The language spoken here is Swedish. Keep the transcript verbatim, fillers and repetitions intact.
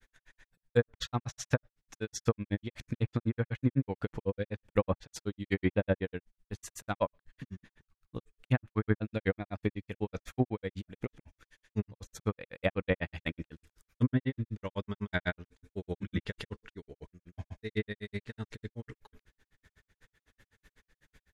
På samma sätt som Jack Nicholson gör New Yorker på ett bra sätt, så gör vi det här precis samma sak. Mm. Och igen får vi väl nöja med att vi tycker båda två är jävligt bra. Mm. Och så är det helt enkelt. De är bra att man är på olika kort. Det är ganska kort.